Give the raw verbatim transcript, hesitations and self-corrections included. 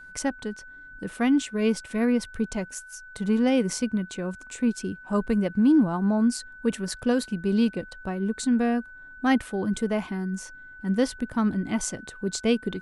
accepted, the French raised various pretexts to delay the signature of the treaty, hoping that meanwhile Mons, which was closely beleaguered by Luxembourg, might fall into their hands, and thus become an asset which they could